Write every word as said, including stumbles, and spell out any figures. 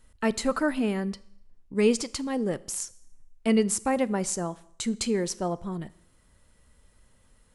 I took her hand, raised it to my lips, and in spite of myself, two tears fell upon it.